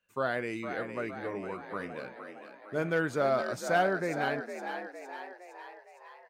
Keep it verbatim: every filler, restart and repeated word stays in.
Friday, Friday everybody Friday, can go to work Friday, brain dead. Then there's a, a Saturday night.